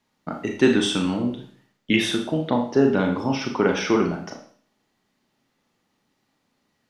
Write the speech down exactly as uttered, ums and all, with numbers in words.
était de ce monde, il se contentait d'un grand chocolat chaud le matin.